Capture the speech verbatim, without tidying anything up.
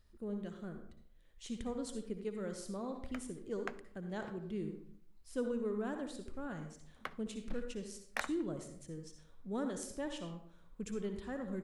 going to hunt. She told us we could give her a small piece of ilk, and that would do. So we were rather surprised when she purchased two licenses, one a special, which would entitle her